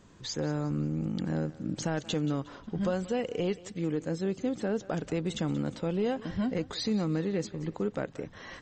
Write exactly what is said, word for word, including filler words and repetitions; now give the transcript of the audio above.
საარჩევნო უბანზე ერთ ბიულეტენზე ვიქნებით, სადაც პარტიების ჩამონათვალია ექვსი ნომერი რესპუბლიკური პარტია.